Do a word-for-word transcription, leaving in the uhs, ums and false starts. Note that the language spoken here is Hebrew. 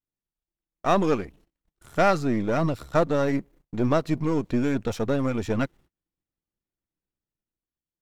אמר לי, חזי, לאן חדאי דמת יתנו, תראה את השדיים האלה שענק.